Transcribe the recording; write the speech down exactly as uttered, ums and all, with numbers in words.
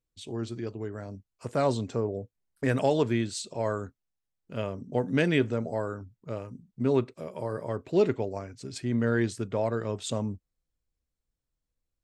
or is it the other way around? A thousand total. And all of these are, um, or many of them are, uh, milit- are, are political alliances. He marries the daughter of some